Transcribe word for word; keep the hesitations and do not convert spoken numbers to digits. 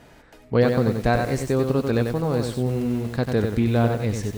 Voy a conectar este otro teléfono, es un Caterpillar S